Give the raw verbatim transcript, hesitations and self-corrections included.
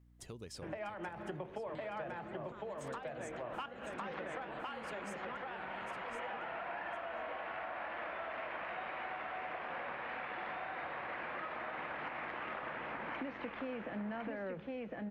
Till they sold. They are master before. They are master before. We're better slow. Mister Keys, another. Mister Keys, another.